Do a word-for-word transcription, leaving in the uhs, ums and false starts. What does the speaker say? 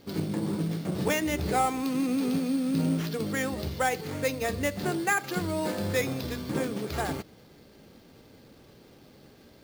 When it comes to real right singing, it's a natural thing to do.